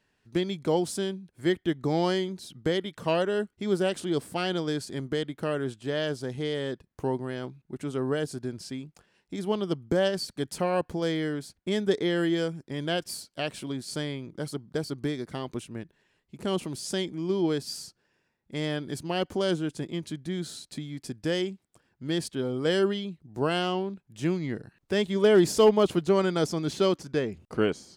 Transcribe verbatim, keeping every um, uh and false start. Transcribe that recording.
Benny Golson, Victor Goins, Betty Carter. He was actually a finalist in Betty Carter's Jazz Ahead program, which was a residency. He's one of the best guitar players in the area, and that's actually saying that's a that's a big accomplishment. He comes from Saint Louis, and it's my pleasure to introduce to you today Mister Larry Brown Junior Thank you, Larry, so much for joining us on the show today. Chris,